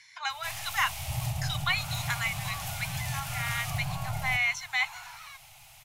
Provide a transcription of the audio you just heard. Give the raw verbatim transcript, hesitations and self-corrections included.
แล้วเว้ยคือแบบคือไม่มีอะไรเลยคือไปกินข้าวกันไปกินกาแฟใช่ไหม